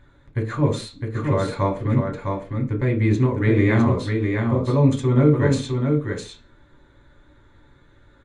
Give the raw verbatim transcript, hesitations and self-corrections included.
Because, because replied Halfman, replied Halfman, the baby is not the really ours, not really ours, but belongs to an ogress, to an ogress.